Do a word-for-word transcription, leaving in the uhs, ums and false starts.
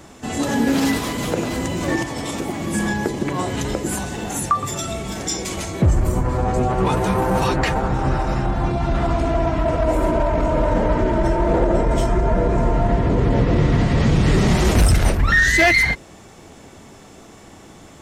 What the fuck? Shit!